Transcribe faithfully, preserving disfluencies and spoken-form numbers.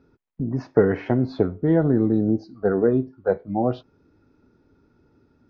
Dispersion severely limits the rate that Morse